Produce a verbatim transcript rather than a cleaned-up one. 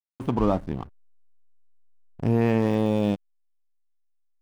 στο πρωτάθλημα. Ε,